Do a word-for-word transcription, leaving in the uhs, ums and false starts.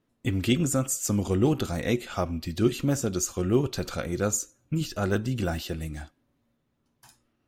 Im Gegensatz zum Reuleaux-Dreieck haben die Durchmesser des Reuleaux-Tetraeders nicht alle die gleiche Länge.